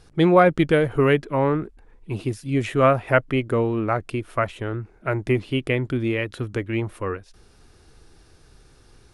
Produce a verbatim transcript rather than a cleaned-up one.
Meanwhile, Peter hurried on in his usual happy-go-lucky fashion until he came to the edge of the green forest.